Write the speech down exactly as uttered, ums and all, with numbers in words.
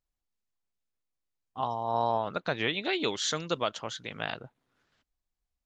哦，那感觉应该有生的吧？超市里卖的。